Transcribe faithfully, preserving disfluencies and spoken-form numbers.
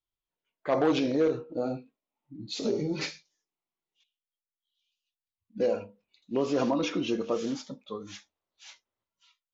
Acabou o dinheiro, né? Isso aí, é. Los Hermanos que eu diga, fazendo isso o tempo todo.